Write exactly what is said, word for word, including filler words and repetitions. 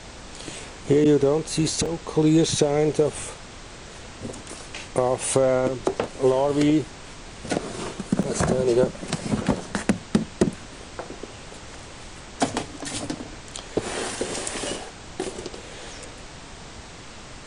Here you don't see so clear signs of of uh, larvae. Let's turn it up.